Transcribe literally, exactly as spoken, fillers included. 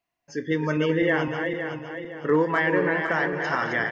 สือพิมพ์วันนี้หรือยังรู้ไหมเรื่องนั้นกลายเป็นข่าวใหญ่